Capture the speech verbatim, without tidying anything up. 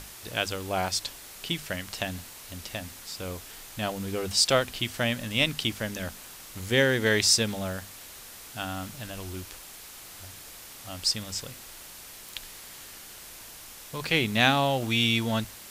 as our last keyframe, ten and ten. So now when we go to the start keyframe and the end keyframe, they're very, very similar, um, and that'll loop um, seamlessly. Okay, now we want